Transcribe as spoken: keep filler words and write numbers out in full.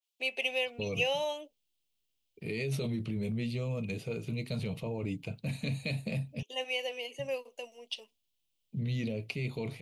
Mi primer Por millón. eso, mi primer millón, esa, esa es mi canción favorita. La mía también se me gusta mucho. Mira que Jorge